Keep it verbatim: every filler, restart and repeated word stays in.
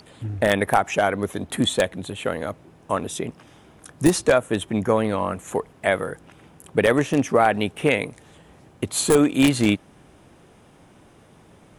Mm. And the cop shot him within two seconds of showing up on the scene. This stuff has been going on forever. But ever since Rodney King, it's so easy